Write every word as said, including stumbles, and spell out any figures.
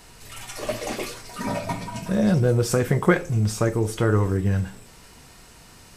And then the siphon quit and the cycle will start over again.